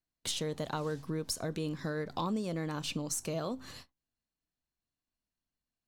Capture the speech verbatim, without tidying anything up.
sure that our groups are being heard on the international scale.